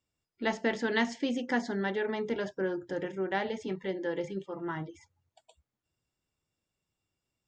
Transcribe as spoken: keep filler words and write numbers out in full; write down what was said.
Las personas físicas son mayormente los productores rurales y emprendedores informales.